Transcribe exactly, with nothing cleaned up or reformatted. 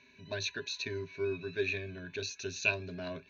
my scripts to for revision or just to sound them out.